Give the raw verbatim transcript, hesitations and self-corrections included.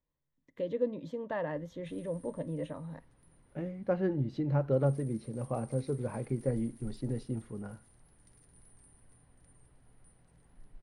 给这个女性带来的其实是一种不可逆的伤害。哎，但是女性她得到这笔钱的话，她是不是还可以再有有新的幸福呢？